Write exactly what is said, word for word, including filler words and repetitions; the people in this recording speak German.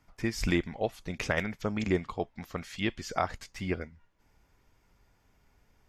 Manatis leben oft in kleinen Familiengruppen von vier bis acht Tieren.